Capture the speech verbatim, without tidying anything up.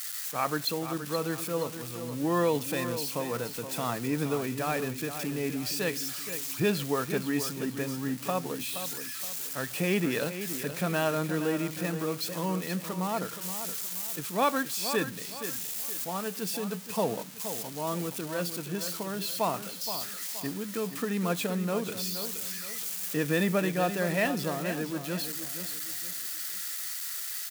Robert's older Robert's brother Philip was a world-famous poet at the time. Even though he died in fifteen eighty-six, his work had recently been republished. Arcadia had come out under Lady Pembroke's own imprimatur. If Robert Sidney wanted to send a poem along with the rest of his correspondence, it would go pretty much unnoticed. If anybody got their hands on it, it would just